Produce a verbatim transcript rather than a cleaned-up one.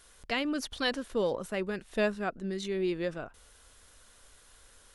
Game was plentiful as they went further up the Missouri River.